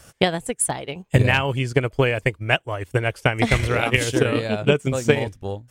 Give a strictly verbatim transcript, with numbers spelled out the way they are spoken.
Yeah, that's exciting. And yeah. now he's going to play, I think, MetLife the next time he comes around here. Sure, so yeah. that's insane. Like multiple.